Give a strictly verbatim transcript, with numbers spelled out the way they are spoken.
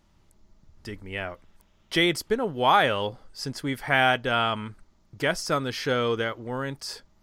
Dig me out. Jay, it's been a while since we've had um, guests on the show that weren't